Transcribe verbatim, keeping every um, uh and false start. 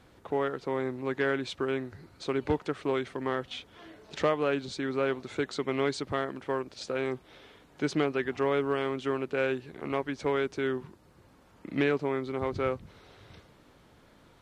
quieter time, like early spring, so they booked their flight for March. The travel agency was able to fix up a nice apartment for them to stay in. This meant they could drive around during the day and not be tied to meal times in a hotel.